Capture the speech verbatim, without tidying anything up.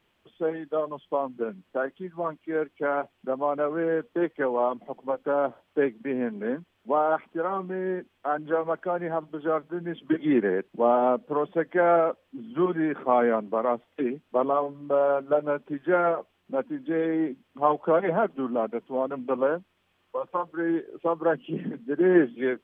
سەی دانوستاندن تاکیدوان کرد کە دەمانەوێت پێکەوە ئەم حکوومەتە پێک بهێنن و احترامی ئەنجامەکانی هەڵبژاردنیش بگیرێت و پرۆسەکە زوری خایان بەڕاستی بەڵام لە نەتیجە نەتیجەی هاوکاری هەردوو لا دەتوانم بڵێم و سەبری سەبرێکی درێژ